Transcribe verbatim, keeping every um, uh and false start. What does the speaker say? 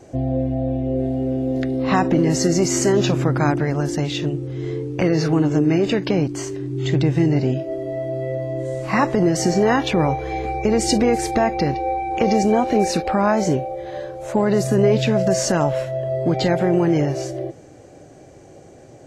Happiness is essential for God realization. It is one of the major gates to divinity. Happiness is natural. It is to be expected. It is nothing surprising, for it is the nature of the self, which everyone is.